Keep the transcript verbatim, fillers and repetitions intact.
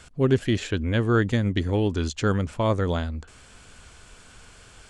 What if he should never again behold his German fatherland?